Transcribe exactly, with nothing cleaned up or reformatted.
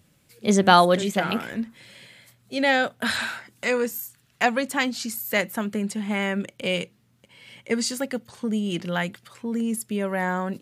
Isabel, what'd you think? John. You know, it was every time she said something to him, it it was just like a plead, like, please be around.